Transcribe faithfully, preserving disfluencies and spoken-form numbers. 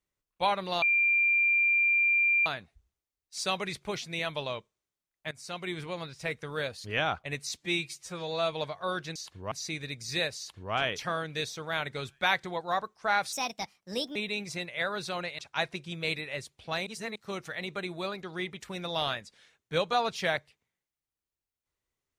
Bottom line, somebody's pushing the envelope, and somebody was willing to take the risk. Yeah. And it speaks to the level of urgency right. that exists right. to turn this around. It goes back to what Robert Kraft said at the league meetings in Arizona. I think he made it as plain as he could for anybody willing to read between the lines. Bill Belichick